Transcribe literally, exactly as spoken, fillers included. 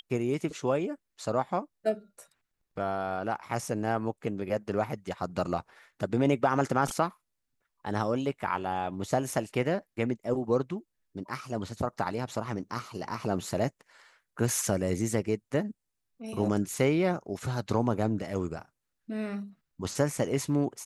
كرييتيف شويه بصراحه. بالظبط. فلا حاسس انها ممكن بجد الواحد يحضر لها. طب بما انك بقى عملت معايا الصح، انا هقول لك على مسلسل كده جامد قوي برضو، من احلى مسلسلات اتفرجت عليها بصراحه، من احلى احلى مسلسلات. قصه لذيذه جدا، ايه هو؟ رومانسيه وفيها دراما جامده قوي بقى. امم مسلسل اسمه